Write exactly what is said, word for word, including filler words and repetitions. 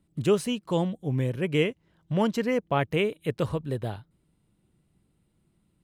ᱡᱳᱥᱤ ᱠᱚᱢ ᱩᱢᱮᱨ ᱨᱮᱜᱮ ᱢᱚᱧᱪᱚ ᱨᱮ ᱯᱟᱴᱷ ᱮ ᱮᱛᱚᱦᱚᱵ ᱞᱮᱫᱟ ᱾